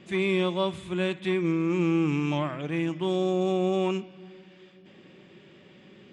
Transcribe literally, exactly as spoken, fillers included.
في غفلة معرضون